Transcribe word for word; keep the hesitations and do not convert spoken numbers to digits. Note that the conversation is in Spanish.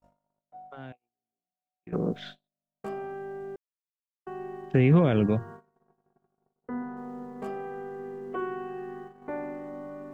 Ay, Dios. ¿Te dijo algo?